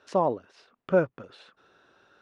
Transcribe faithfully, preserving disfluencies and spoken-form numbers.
solace, purpose.